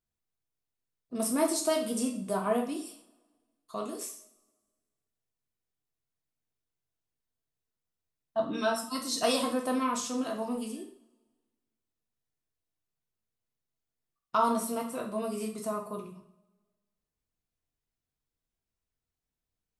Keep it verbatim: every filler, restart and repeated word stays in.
ما سمعتش طيب جديد عربي خالص؟ طب ما سمعتش اي حاجه لتامر عاشور من الالبوم الجديد؟ اه انا سمعت الالبوم الجديد بتاعه كله.